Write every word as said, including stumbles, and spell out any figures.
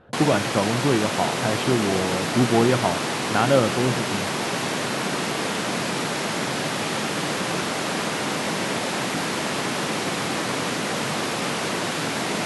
不管是找工作也好，还是我读博也好，拿的都是挺好。